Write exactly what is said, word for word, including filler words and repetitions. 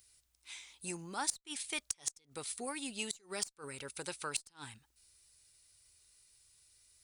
You must be fit tested before you use your respirator for the first time.